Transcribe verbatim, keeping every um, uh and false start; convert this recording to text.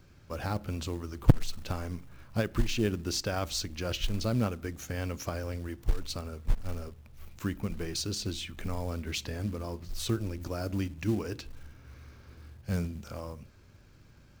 what happens over the course of time. I appreciated the staff's suggestions. I'm not a big fan of filing reports on a, on a frequent basis, as you can all understand, but I'll certainly gladly do it. And um,